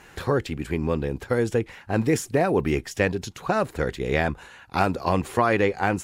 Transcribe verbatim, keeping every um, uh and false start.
thirty between Monday and Thursday, and this now will be extended to twelve thirty a m and on Friday and